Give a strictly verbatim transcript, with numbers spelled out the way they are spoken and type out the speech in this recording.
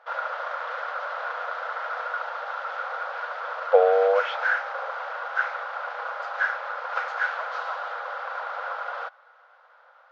Poxa.